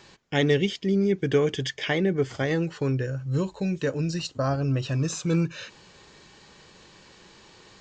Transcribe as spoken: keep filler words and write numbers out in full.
Eine Richtlinie bedeutet keine Befreiung von der Wirkung der unsichtbaren Mechanismen